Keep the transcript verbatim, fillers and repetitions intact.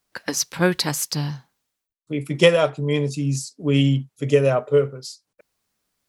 as protester. We forget our communities, we forget our purpose.